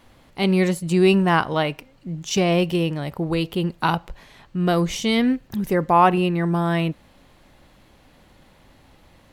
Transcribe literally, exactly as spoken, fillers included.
and you're just doing that like jagging, like waking up motion with your body and your mind.